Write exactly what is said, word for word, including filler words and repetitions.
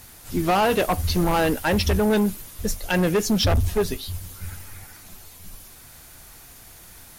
Die Wahl der optimalen Einstellungen ist eine Wissenschaft für sich.